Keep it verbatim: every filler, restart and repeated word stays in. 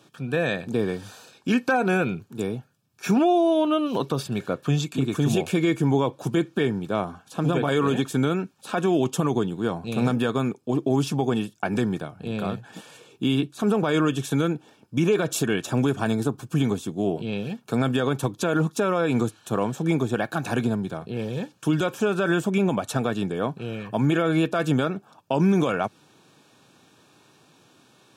싶은데 네네. 일단은 네. 규모는 어떻습니까? 분식회계 규모. 분식회계 규모가 구백 배입니다. 삼성바이오로직스는 사조 오천억 원이고요. 예. 경남제약은 오십억 원이 안 됩니다. 그러니까 예. 이 삼성바이오로직스는 미래 가치를 장부에 반영해서 부풀린 것이고 예. 경남제약은 적자를 흑자인 것처럼 속인 것이 약간 다르긴 합니다. 예. 둘 다 투자자를 속인 건 마찬가지인데요. 예. 엄밀하게 따지면 없는 걸